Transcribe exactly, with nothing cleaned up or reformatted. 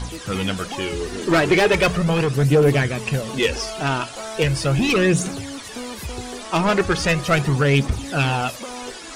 or the number two. Right, the guy that got promoted when the other guy got killed. Yes. Uh, and so he is one hundred percent trying to rape uh,